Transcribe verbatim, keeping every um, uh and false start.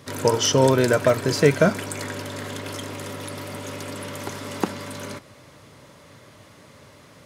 por sobre la parte seca.